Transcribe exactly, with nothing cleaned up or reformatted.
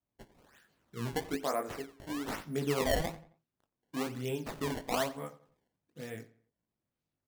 Eu nunca fui parado, eu sempre fui melhorar o ambiente que eu estava é,